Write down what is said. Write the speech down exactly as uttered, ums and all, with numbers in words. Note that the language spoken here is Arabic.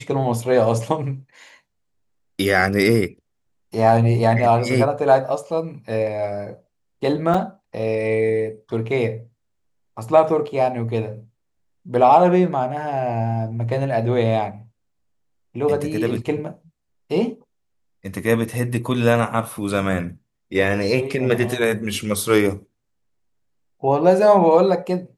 كلمة مصرية أصلا. يعني ايه؟ يعني يعني يعني إذا ايه؟ كانت طلعت أصلا آه كلمة آه تركية، أصلها تركي يعني وكده. بالعربي معناها مكان الأدوية يعني. اللغة انت كده دي بت... الكلمة. إيه؟ انت كده بتهد كل اللي انا عارفه زمان. يعني ايه مصرية الكلمة دي طلعت آه. مش مصرية؟ والله زي ما بقول لك كده.